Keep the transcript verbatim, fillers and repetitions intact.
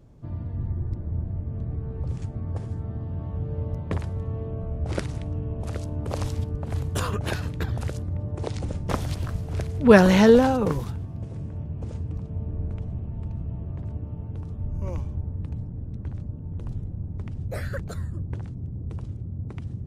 Well, hello.